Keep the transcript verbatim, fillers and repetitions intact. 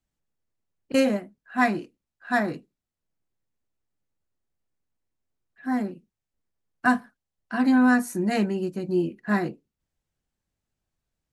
ええ、はい、はい、はい。あ、ありますね、右手に。はい。